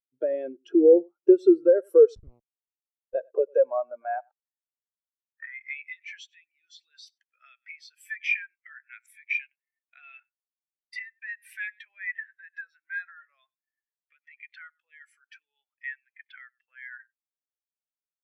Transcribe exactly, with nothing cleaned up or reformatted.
band Tool. This is their first that put them on the map. A, a interesting, useless uh, piece of fiction, or not fiction, uh, tidbit, factoid that doesn't matter at all. But the guitar player for Tool and the guitar player